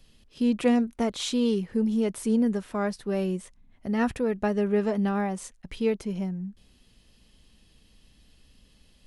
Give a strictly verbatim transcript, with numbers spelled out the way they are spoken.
He dreamt that she, whom he had seen in the forest ways, and afterward by the river Anaris, appeared to him.